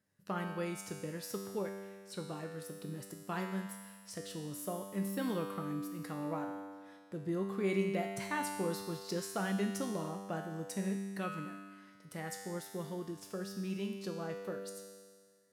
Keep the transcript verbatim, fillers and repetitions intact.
find ways to better support survivors of domestic violence, sexual assault, and similar crimes in Colorado. The bill creating that task force was just signed into law by the Lieutenant Governor. The task force will hold its first meeting July first.